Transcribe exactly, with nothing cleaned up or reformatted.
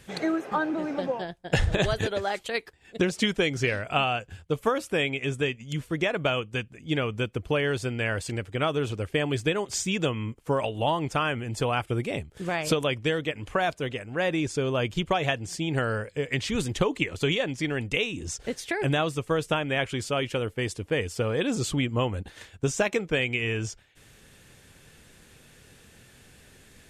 It was unbelievable. Was it electric? There's two things here. Uh, the first thing is that you forget about that, you know, that the players and their significant others or their families, they don't see them for a long time until after the game. Right. So, like, they're getting prepped, they're getting ready. So, like, he probably hadn't seen her, and she was in Tokyo, so he hadn't seen her in days. It's true. And that was the first time they actually saw each other face to face. So it is a sweet moment. The second thing is,